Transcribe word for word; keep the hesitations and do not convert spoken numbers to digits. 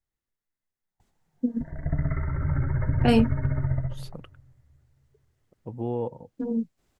مم. ايوه. سر- أبوه. مم.